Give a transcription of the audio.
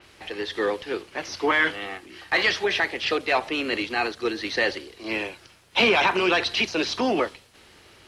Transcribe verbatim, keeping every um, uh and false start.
after this girl, too. That's square. Yeah. I just wish I could show Delphine that he's not as good as he says he is. Yeah. Hey, I happen to know he likes cheats on his schoolwork.